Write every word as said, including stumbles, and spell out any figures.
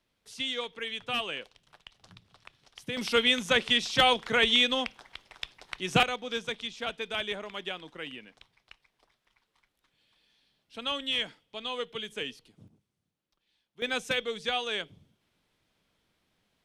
Всі його привітали з тим, що він захищав країну і зараз буде захищати далі громадян України. Шановні панове поліцейські, ви на себе взяли